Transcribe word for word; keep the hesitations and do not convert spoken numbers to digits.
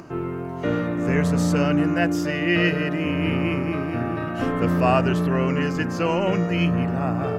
There's a son in that city. The Father's throne is its only light.